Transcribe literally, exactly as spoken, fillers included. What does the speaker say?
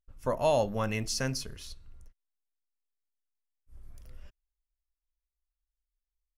for all one inch sensors.